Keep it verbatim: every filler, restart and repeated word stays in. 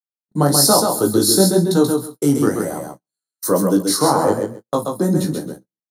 myself a descendant of Abraham, from the tribe of Benjamin.